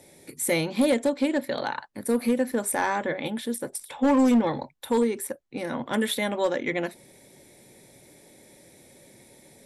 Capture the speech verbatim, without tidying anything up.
saying, hey, it's okay to feel that. It's okay to feel sad or anxious. That's totally normal, totally, you know, understandable that you're going to